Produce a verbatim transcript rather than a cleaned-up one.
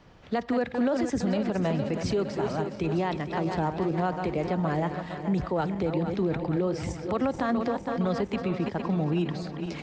La tuberculosis es una enfermedad infecciosa bacteriana causada por una bacteria llamada Mycobacterium tuberculosis. Por lo tanto, no se tipifica como virus.